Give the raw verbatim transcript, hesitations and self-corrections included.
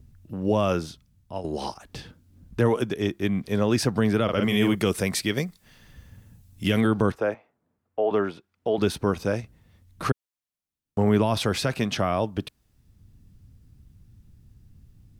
was a lot. There, and, and Elisa brings it up. I mean, it would go Thanksgiving, younger birthday, older's oldest birthday. When we lost our second child,